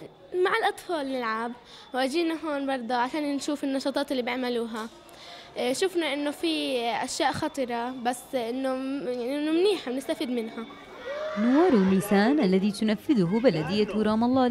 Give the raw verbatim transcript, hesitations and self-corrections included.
مع الأطفال نلعب، وأجينا هون برضه عشان نشوف النشاطات اللي بيعملوها. شفنا إنه في أشياء خطرة بس إنه إنه منيحة بنستفيد منها. نوار اللسان الذي تنفذه بلدية رام الله